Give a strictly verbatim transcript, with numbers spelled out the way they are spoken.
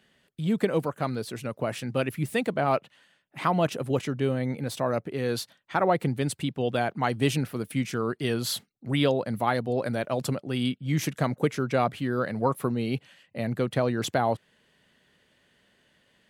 you can overcome this, there's no question. But if you think about how much of what you're doing in a startup is, how do I convince people that my vision for the future is real and viable, and that ultimately you should come quit your job here and work for me and go tell your spouse.